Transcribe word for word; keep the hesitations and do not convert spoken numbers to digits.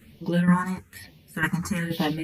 glitter on it so I can tell if I made